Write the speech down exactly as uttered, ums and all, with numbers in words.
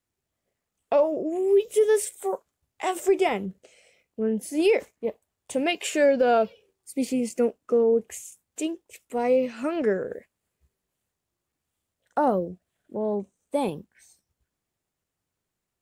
Oh, we do this for every day, once a year. Yeah, to make sure the species don't go extinct by hunger. Oh, well, thanks.